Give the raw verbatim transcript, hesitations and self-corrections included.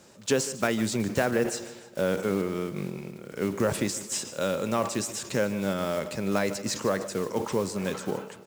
just by using the tablet, uh, a, a graphist, uh, an artist can, uh, can light his character across the network.